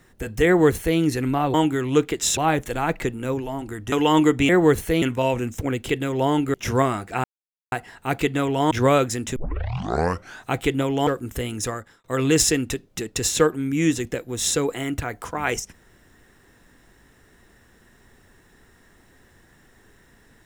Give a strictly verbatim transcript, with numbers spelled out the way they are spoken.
that there were things in my longer look at life that I could no longer do. No longer be. There were things involved in fornication. No longer drunk. I, I, I could no longer drugs into. I could no longer certain things or or listen to, to, to certain music that was so anti-Christ.